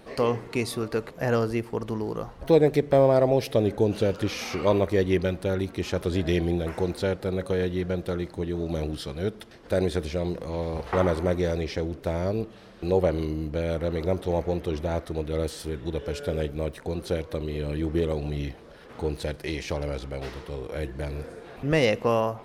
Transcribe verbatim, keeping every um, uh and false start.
készültök erre az évfordulóra? Tulajdonképpen már a mostani koncert is annak jegyében telik, és hát az idén minden koncert ennek a jegyében telik, hogy Woman huszonöt. Természetesen a lemez megjelenése után novemberre, még nem tudom a pontos dátumot, de lesz Budapesten egy nagy koncert, ami a jubileumi koncert és a lemezbemutató egyben. Melyek a